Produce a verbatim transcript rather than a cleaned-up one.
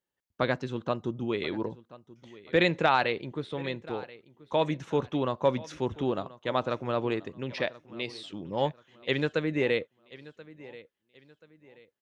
Pagate soltanto due euro. Per entrare in questo momento, Covid fortuna o Covid sfortuna, chiamatela come la volete, non c'è nessuno e vi andate a vedere